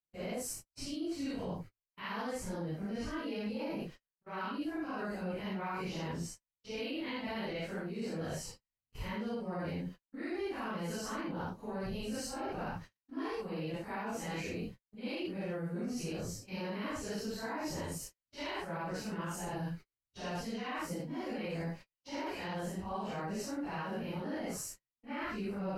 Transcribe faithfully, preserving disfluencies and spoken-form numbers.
Fitz, Team Tuple, Alex Hillman from the Tiny M B A, Robbie from Hovercode and Rocket Gems, Jane and Benedict from Userlist, Kendall Morgan, Ruben Gomez of Sidewell, Corey Haynes of Swipa, Mike Wade of Crowd Sentry, Nate Ritter of Room Seals, Anna Massa of SubscribeSense, Jeff Roberts from Outseta, Justin Jackson, Mega Maker, Jack Ellis and Paul Jarvis from Fathom Analytics, Matthew from